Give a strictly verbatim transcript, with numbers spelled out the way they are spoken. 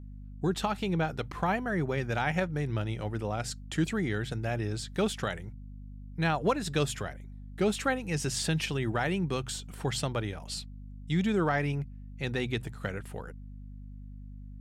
We're talking about the primary way that I have made money over the last two or three years, and that is ghostwriting. Now, what is ghostwriting? Ghostwriting is essentially writing books for somebody else. You do the writing, and they get the credit for it.